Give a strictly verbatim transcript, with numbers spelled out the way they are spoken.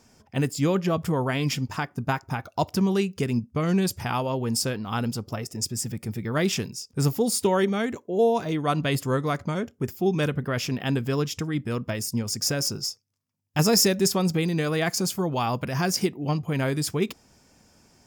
and it's your job to arrange and pack the backpack optimally, getting bonus power when certain items are placed in specific configurations. There's a full story mode or a run-based roguelike mode with full meta progression and a village to rebuild based on your successes. As I said, this one's been in early access for a while, but it has hit one point oh this week.